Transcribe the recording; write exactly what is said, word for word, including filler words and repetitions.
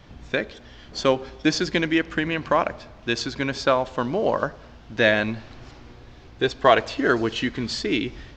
thick. So this is going to be a premium product. This is going to sell for more than this product here, which you can see